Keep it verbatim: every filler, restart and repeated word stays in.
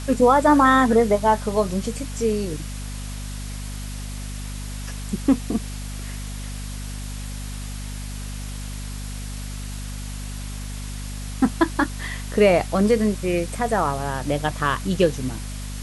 그 좋아하잖아. 그래서 내가 그거 눈치챘지. 그래, 언제든지 찾아와라. 내가 다 이겨주마.